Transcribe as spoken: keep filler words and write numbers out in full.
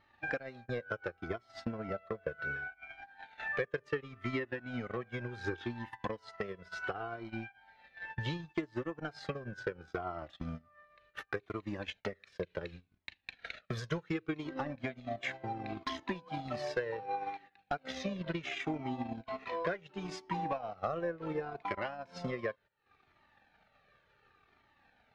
krajině a tak jasno jako ve dne. Petr celý vyjevený rodinu zří v prostém stáji, dítě zrovna sluncem září, v Petrovi až dech se tají. Vzduch je plný andělíčků, třpití se a křídly šumí, každý zpívá haleluja krásně jak